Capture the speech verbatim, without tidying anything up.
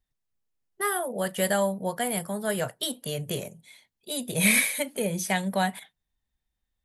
那我觉得我跟你的工作有一点点、一点点相关。